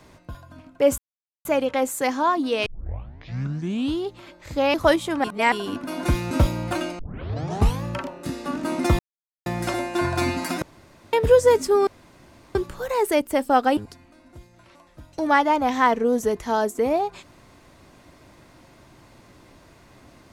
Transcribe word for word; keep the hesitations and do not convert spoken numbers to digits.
به سری قصه های خیلی خوش اومدید. امروزتون پر از اتفاقای اومدن هر روز تازه،